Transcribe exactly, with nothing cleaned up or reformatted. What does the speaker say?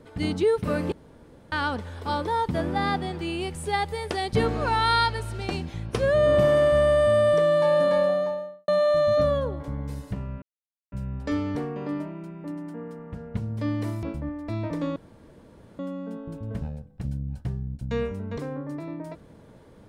Did you forget about all of the love and the acceptance that you promised me to?